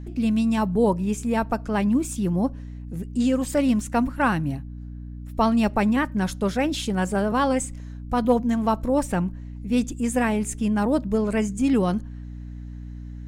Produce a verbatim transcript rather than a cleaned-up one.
ли меня Бог, если я поклонюсь Ему в Иерусалимском храме? Вполне понятно, что женщина задавалась подобным вопросом, ведь израильский народ был разделен